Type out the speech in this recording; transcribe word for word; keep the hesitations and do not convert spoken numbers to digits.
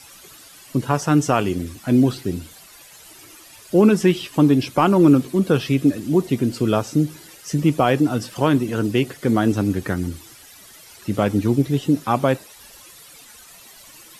und Hasan Salim, ein Muslim. Ohne sich von den Spannungen und Unterschieden entmutigen zu lassen, sind die beiden als Freunde ihren Weg gemeinsam gegangen. Die beiden Jugendlichen arbeiten